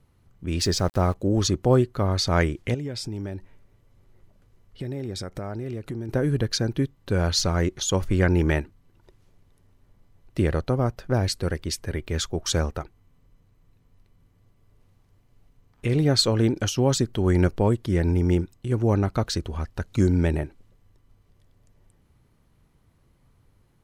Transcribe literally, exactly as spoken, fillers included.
viisisataakuusi poikaa sai Elias-nimen ja neljäsataaneljäkymmentäyhdeksän tyttöä sai Sofia-nimen. Tiedot ovat Väestörekisterikeskukselta. Elias oli suosituin poikien nimi jo vuonna kaksituhattakymmenen.